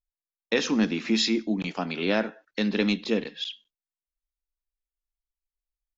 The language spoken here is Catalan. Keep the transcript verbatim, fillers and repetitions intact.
És un edifici unifamiliar entre mitgeres.